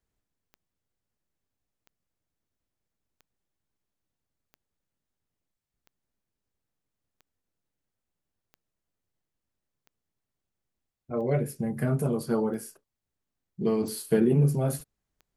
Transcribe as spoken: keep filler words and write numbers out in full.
Jaguares, me encantan los jaguares. Los felinos más